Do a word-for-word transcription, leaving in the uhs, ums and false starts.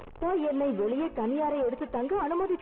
என்னை வெளியே தனியாரை எடுத்து தங்க அனுமதி